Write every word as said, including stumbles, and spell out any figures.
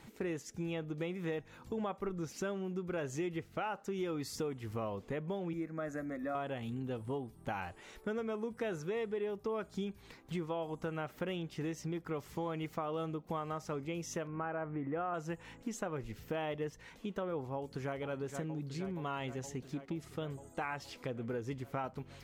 Fresquinha do Bem Viver, uma produção do Brasil de Fato, e eu estou de volta. É bom ir, mas é melhor ainda voltar. Meu nome é Lucas Weber e eu tô aqui de volta na frente desse microfone falando com a nossa audiência maravilhosa que estava de férias. Então eu volto já agradecendo já volto, demais já volto, já essa volto, equipe já volto, fantástica do Brasil de Fato